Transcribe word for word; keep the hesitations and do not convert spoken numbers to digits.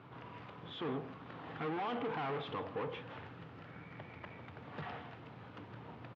So I want to have a stopwatch.